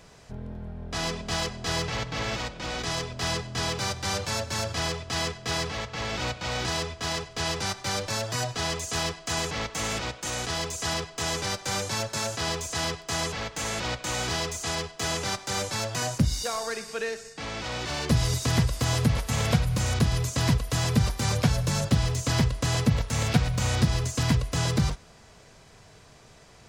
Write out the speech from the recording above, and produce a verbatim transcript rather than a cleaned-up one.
Y'all ready for this?